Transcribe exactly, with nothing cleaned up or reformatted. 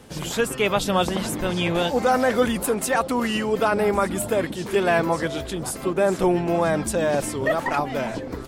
Wszystkie wasze marzenia się spełniły. Udanego licencjatu i udanej magisterki. Tyle mogę życzyć studentom U M C S-u, naprawdę.